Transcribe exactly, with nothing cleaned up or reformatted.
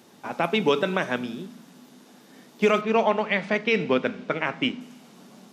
Ah, tapi mboten memahami kira-kira ono efeke mboten teng ati.